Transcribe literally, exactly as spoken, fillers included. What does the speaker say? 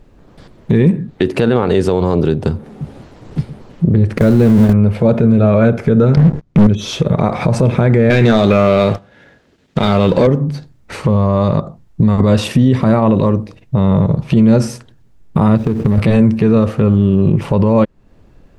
ايه. بيتكلم عن ايه ذا مية ده؟ بيتكلم ان في وقت من الاوقات كده مش ع- حصل حاجة يعني على على الارض، فما بقاش فيه حياة على الارض. آه، في ناس عاشت في مكان كده في الفضاء